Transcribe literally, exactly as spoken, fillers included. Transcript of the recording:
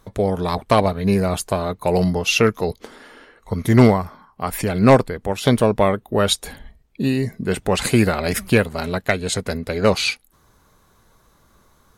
por la octava avenida hasta Columbus Circle. Continúa hacia el norte por Central Park West y después gira a la izquierda en la calle setenta y dos.